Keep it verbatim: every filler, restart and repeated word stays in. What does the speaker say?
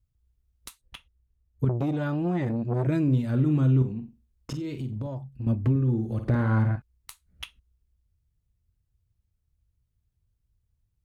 Odilo angwen ma rangi alum alum tye i bok ma bulu otara.